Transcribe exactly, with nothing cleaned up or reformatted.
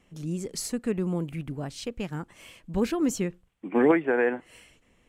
Lise, ce que le monde lui doit chez Perrin. Bonjour monsieur. Bonjour Isabelle.